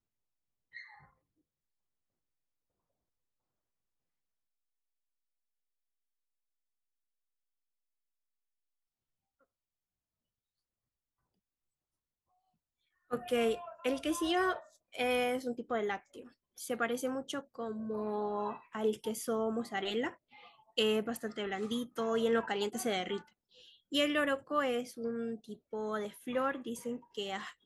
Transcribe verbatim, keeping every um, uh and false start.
Ok, el quesillo es un tipo de lácteo. Se parece mucho como al queso mozzarella, es bastante blandito y en lo caliente se derrite. Y el loroco es un tipo de flor, dicen que, ah,